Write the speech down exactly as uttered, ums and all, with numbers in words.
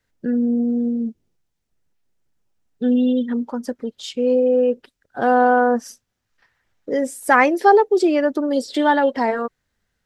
हम्म, हम्म, हम कौन सा पूछे? साइंस वाला पूछे, ये तो तुम हिस्ट्री वाला उठाए हो।